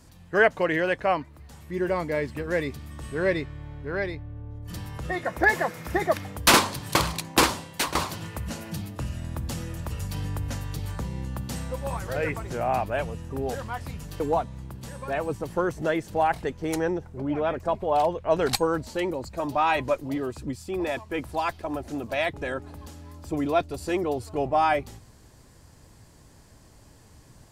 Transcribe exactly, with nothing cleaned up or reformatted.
Hurry up, Cody. Here they come. Feed her down, guys. Get ready. They're ready. They're ready. Take them. Take them. Take them. Good boy. Right nice there, job. That was cool. Here, Maxie. One. That was the first nice flock that came in. We let a couple other bird singles come by, but we were we seen that big flock coming from the back there, so we let the singles go by.